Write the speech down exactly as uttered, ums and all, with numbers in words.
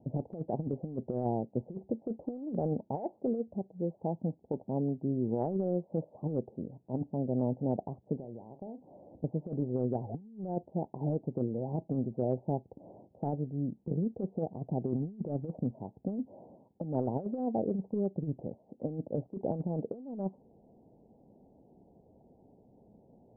Das hat vielleicht auch ein bisschen mit der Geschichte zu tun, denn aufgelegt hat dieses Forschungsprogramm die Royal Society Anfang der neunzehnhundertachtziger Jahre. Das ist ja diese jahrhundertealte Gelehrtengesellschaft, quasi die britische Akademie der Wissenschaften. Und Malaysia war eben früher britisch. Und es gibt anscheinend immer noch